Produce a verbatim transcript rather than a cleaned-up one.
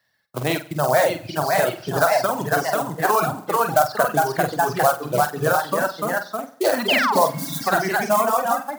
no meio que não é, que não é, federação, federação, controle, controle das categorias das federações, e a gente descobre, para ver que não é